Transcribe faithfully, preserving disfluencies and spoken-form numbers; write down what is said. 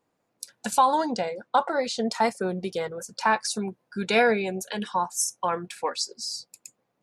The following day, Operation Typhoon began with attacks from Guderian's and Hoth's armed forces.